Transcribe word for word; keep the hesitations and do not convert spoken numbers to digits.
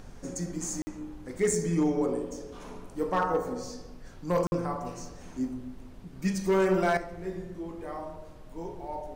T B C, a K C B O wallet, your back office, nothing happens. If Bitcoin like let it go down, go up,